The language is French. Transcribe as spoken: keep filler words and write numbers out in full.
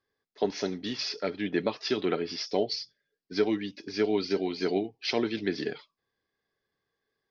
trente-cinq BIS avenue des Martyrs de la Résistance, zéro huit, zéro zéro zéro Charleville-Mézières